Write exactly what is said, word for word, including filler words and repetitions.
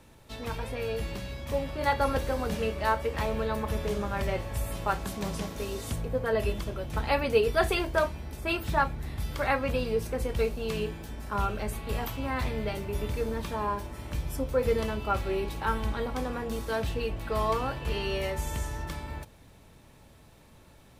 Na kasi, kung tinatamad kang mag-makeup and ayaw mo lang makita yung mga red spots mo sa face, ito talaga yung sagot. Pang everyday. Ito safe, to, safe shop for everyday use kasi thirty um, S P F niya and then B B cream na siya. Super ganda ng coverage. Ang ano ko naman dito, shade ko is